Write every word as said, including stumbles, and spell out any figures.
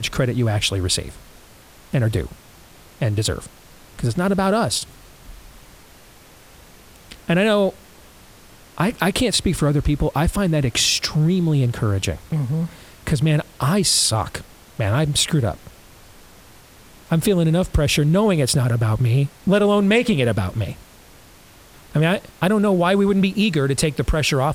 credit you actually receive and are due and deserve. Because it's not about us. And I know I, I can't speak for other people. I find that extremely encouraging. Because, mm-hmm. man, I suck. Man, I'm screwed up. I'm feeling enough pressure knowing it's not about me, let alone making it about me. I mean, I, I don't know why we wouldn't be eager to take the pressure off